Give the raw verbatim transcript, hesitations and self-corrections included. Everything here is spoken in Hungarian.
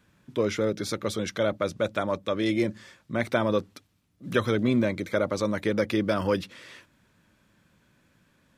utolsó előtti szakaszon is Carapaz betámadta a végén, megtámadott gyakorlatilag mindenkit Carapaz annak érdekében, hogy